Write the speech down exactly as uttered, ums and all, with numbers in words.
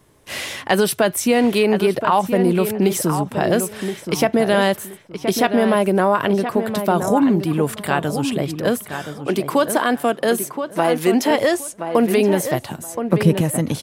Also spazieren gehen also geht spazieren auch, wenn die Luft nicht so super ist. So ich habe mir, damals, ich hab ich hab mir mal genauer angeguckt, mal warum angeguckt, die Luft gerade so schlecht ist. Und die kurze Antwort ist, weil Winter ist und wegen des Wetters. Okay, Kerstin, ich